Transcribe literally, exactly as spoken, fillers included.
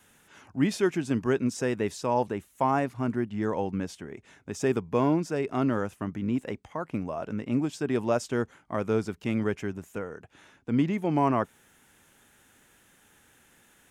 Researchers in Britain say they've solved a five hundred year old mystery. They say the bones they unearthed from beneath a parking lot in the English city of Leicester are those of King Richard the Third. The medieval monarch